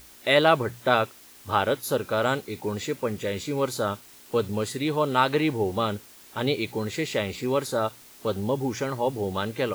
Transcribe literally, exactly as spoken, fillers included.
एला भट्टाक भारत सरकारान एकोणशे पंच्यायशीं वर्सा पद्मश्री हो नागरी भोवमान आनी एकोणशे श्यायशीं वर्सा पद्मभूषण हो भोवमान केलो.